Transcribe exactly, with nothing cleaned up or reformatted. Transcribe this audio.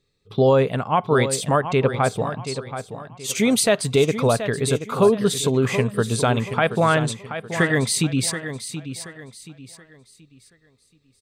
deploy, and operate smart data pipelines. StreamSets Data Collector is a codeless solution for designing pipelines, triggering C D C.